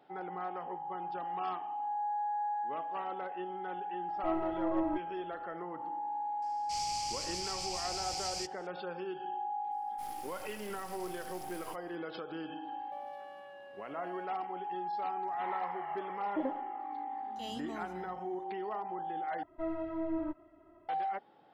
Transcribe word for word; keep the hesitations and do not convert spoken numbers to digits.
إن المال حبا جما وقال إن الإنسان لربه لكنود وإنه على ذلك لشهيد وإنه لحب الخير لشديد ولا يلام الإنسان على حب المال لأنه قوام للعين.